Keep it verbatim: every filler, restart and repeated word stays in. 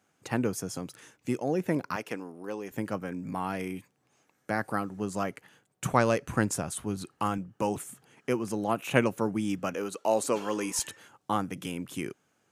Nintendo systems. The only thing I can really think of in my background was like Twilight Princess was on both. It was a launch title for Wii, but it was also released on the GameCube.